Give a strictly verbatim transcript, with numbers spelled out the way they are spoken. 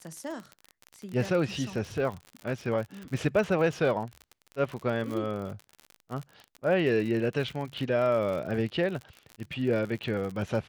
sa sœur. C'est Il y a hyper ça aussi, touchant. sa sœur. Ouais, c'est vrai. Mm. Mais c'est pas sa vraie sœur, hein. Ça, faut quand même. Oui. euh, hein. Ouais, il y a, il y a l'attachement qu'il a euh, avec elle. Et puis euh, avec euh, bah, sa,